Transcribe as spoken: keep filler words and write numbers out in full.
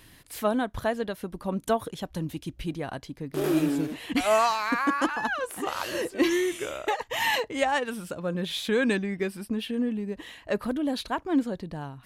zweihundert Preise dafür bekommen. Doch, ich habe deinen Wikipedia-Artikel gelesen. Oh, das ist alles Lüge. Ja, das ist aber eine schöne Lüge. Es ist eine schöne Lüge. Äh, Cordula Stratmann ist heute da.